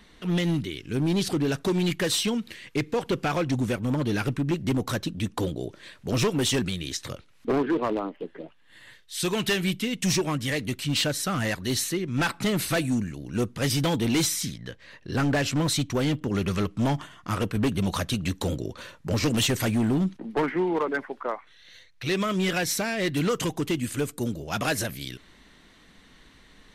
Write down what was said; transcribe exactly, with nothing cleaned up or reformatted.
Mende, le ministre de la Communication et porte-parole du gouvernement de la République démocratique du Congo. Bonjour, monsieur le ministre. Bonjour, Alain Seka. Second invité, toujours en direct de Kinshasa, en R D C, Martin Fayoulou, le président de l'E S I D, l'engagement citoyen pour le développement en République démocratique du Congo. Bonjour, monsieur Fayoulou. Bonjour, Alain Foucault. Clément Mirassa est de l'autre côté du fleuve Congo, à Brazzaville.